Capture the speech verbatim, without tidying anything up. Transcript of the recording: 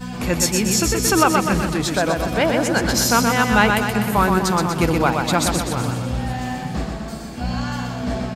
Kids' heads. So that's a lovely thing to do straight off the bat, isn't it? Just somehow make and find the time to get away, just with one.